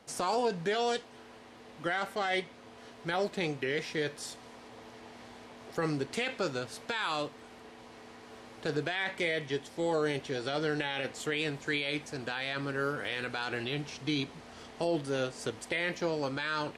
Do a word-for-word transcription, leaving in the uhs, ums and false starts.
solid billet graphite melting dish. It's from the tip of the spout to the back edge, it's four inches. Other than that, it's three and three eighths in diameter and about an inch deep. Holds a substantial amount